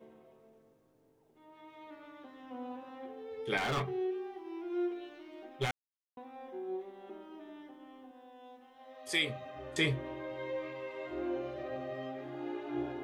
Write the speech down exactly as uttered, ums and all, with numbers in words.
Claro, claro. Sí, sí.